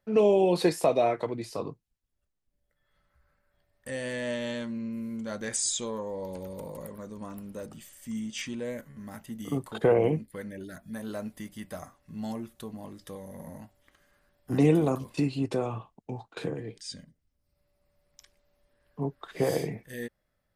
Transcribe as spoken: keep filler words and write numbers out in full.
quando sei stata capo di Stato? Ehm, adesso è una domanda difficile, ma ti dico Ok. comunque nella- nell'antichità, molto molto antico. Nell'antichità. Ok, Sì. ok.